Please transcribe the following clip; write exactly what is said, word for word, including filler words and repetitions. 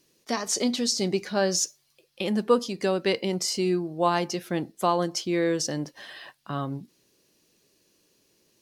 That's interesting because in the book you go a bit into why different volunteers and um,